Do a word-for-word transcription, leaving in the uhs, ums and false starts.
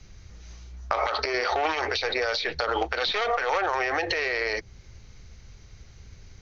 A partir de junio empezaría cierta recuperación, pero bueno, obviamente